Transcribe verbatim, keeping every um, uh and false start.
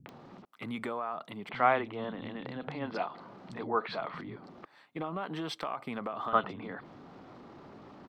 and you go out and you try it again, and it, and it pans out. It works out for you. You know, I'm not just talking about hunting here.